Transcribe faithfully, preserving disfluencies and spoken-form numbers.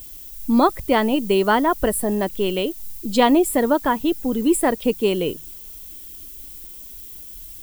मग त्याने देवाला प्रसन्न केले, ज्याने सर्व काही पूर्वीसारखे केले.